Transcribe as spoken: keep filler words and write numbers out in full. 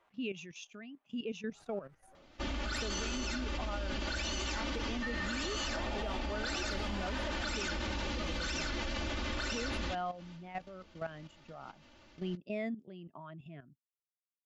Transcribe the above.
He is your strength. He is your source. So when you are at the end of you, don't worry, there's no such thing. His well never runs dry. Lean in, lean on him.